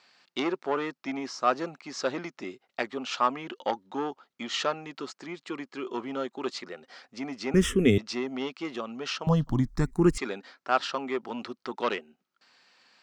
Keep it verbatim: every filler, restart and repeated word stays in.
এরপরে তিনি সাজন কি সাহেলিতে একজন স্বামীর অজ্ঞ ঈর্ষান্বিত স্ত্রীর চরিত্রে অভিনয় করেছিলেন, যিনি জেনে শুনে যে মেয়েকে জন্মের সময় পরিত্যাগ করেছিলেন তার সঙ্গে বন্ধুত্ব করেন।